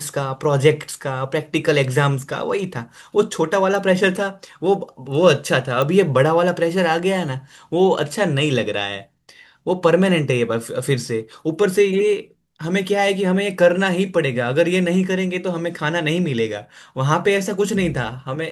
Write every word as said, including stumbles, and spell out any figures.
का, प्रोजेक्ट्स का, practical exams का, वही था। वो छोटा वाला प्रेशर था, वो वो अच्छा था। अभी ये बड़ा वाला प्रेशर आ गया है ना, वो अच्छा नहीं लग रहा है। वो परमानेंट है ये, बस फिर से ऊपर से ये हमें क्या है कि हमें ये करना ही पड़ेगा। अगर ये नहीं करेंगे तो हमें खाना नहीं मिलेगा। वहां पे ऐसा कुछ नहीं था, हमें